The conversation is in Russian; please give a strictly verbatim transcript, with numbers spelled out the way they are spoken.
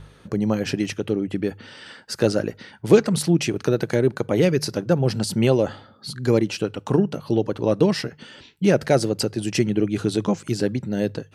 понимаешь речь, которую тебе сказали. В этом случае, вот когда такая рыбка появится, тогда можно смело говорить, что это круто, хлопать в ладоши и отказываться от изучения других языков и забить на это